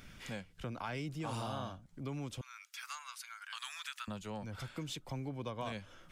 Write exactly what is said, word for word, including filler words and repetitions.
네. 그런 아이디어나 아. 너무 저는 대단하다고 생각을 해요. 아, 너무 대단하죠. 네, 가끔씩 광고 보다가 네.